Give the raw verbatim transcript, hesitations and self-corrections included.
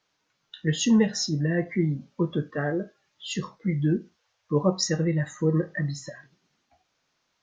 Le submersible a accueilli au total sur plus de pour observer la faune abyssale.